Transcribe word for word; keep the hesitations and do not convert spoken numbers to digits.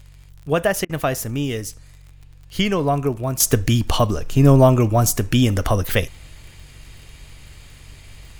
what that signifies to me is he no longer wants to be public. He no longer wants to be in the public face.